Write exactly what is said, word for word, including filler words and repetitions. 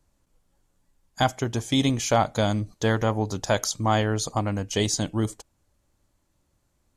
After defeating Shotgun, Daredevil detects Myers on an adjacent rooftop.